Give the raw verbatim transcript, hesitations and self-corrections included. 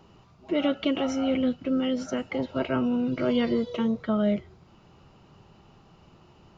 pero quien recibió los primeros ataques fue Ramón Royal de Trancavel.